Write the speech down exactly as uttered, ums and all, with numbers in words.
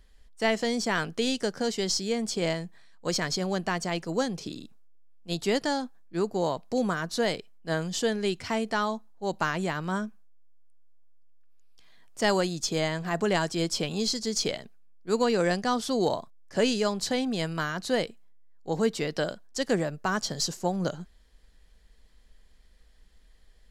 在分享第一个科学实验前，我想先问大家一个问题：你觉得如果不麻醉，能顺利开刀或拔牙吗？在我以前还不了解潜意识之前，如果有人告诉我可以用催眠麻醉，我会觉得这个人八成是疯了。